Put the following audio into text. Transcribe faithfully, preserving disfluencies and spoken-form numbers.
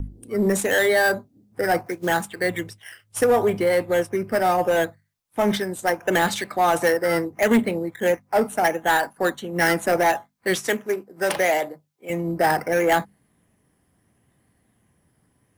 in this area. They're like big master bedrooms. So what we did was we put all the functions like the master closet and everything we could outside of that fourteen nine so that there's simply the bed in that area.